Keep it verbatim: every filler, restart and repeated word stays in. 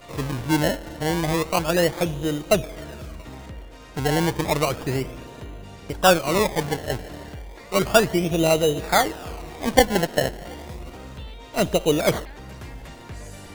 بالزنا فإنه يقام عليه حد القذف إذا لم يكن أربع شهور، يقام عليه حد القذف. والحل في مثل هذا الحال أن تطلب الثلاث، أن تقول الأخ